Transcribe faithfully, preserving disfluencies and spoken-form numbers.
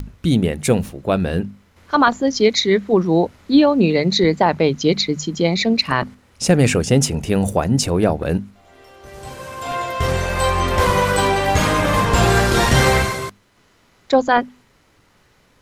避免政府关门。哈马斯挟持妇孺，已有女人质在被劫持期间生产。下面首先请听环球要闻。周三，